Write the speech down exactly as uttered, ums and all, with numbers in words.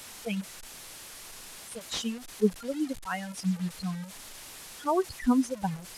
"Thanks," said she, with gloomy defiance in her tone. "How it comes about